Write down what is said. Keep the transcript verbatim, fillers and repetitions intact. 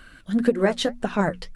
one could retch up the heart.